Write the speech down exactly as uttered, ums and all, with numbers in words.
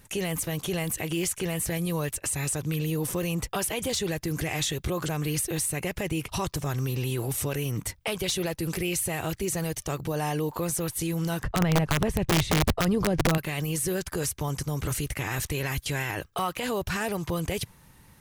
kilencvenkilenc egész kilencvennyolc millió forint, az egyesületünkre eső programrész összege pedig hatvan millió forint. Egyesületünk része a tizenöt tagból álló konszorciumnak, amelynek a vezetését a Nyugat-Balkáni Zöld Központ Nonprofit Kft. Látja el. A KEHOP három pont egy